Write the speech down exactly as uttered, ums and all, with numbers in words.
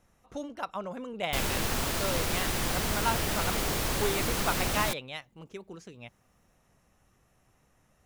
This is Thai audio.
พุ่มกับเอาหนมให้มึงแดกเอออย่างเงี้ยแล้วมาเล่าให้ฟังแล้วคุยกันที่ฝั่งใกล้ๆอย่างเงี้ยมึงคิดว่ากูรู้สึกยังไง